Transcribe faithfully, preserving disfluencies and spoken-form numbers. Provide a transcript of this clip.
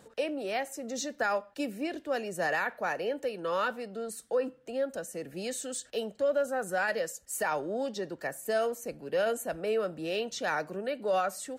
M S Digital, que virtualizará quarenta e nove dos oitenta serviços em todas as áreas: saúde, educação, segurança, meio ambiente, agronegócio